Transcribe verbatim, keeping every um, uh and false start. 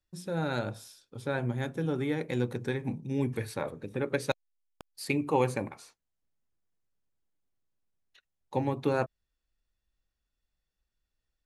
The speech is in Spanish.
Esas, o sea, imagínate los días en los que tú eres muy pesado, que tú eres pesado cinco veces más. ¿Cómo tú, adap-